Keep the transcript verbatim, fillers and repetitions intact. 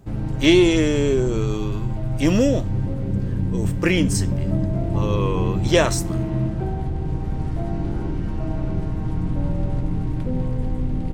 И ему, в принципе, ясно,